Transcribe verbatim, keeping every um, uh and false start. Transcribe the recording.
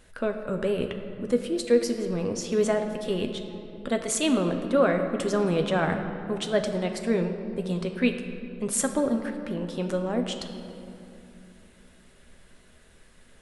Cork obeyed. With a few strokes of his wings, he was out of the cage, but at the same moment the door, which was only ajar, and which led to the next room, began to creak, and supple and creeping came the large